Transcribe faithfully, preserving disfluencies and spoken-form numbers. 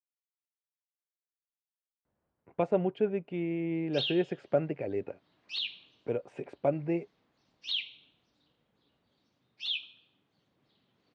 Pasa mucho de que la serie se expande caleta, pero se expande